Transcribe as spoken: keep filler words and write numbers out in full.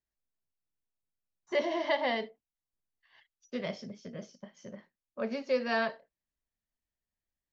是是的，是的，是的，是的，是的，我就觉得。